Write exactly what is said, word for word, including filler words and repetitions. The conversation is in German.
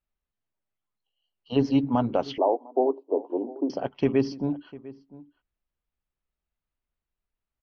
Hier sieht man das Schlauchboot der Greenpeace-Aktivisten.